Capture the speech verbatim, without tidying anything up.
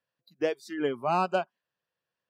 que deve ser levada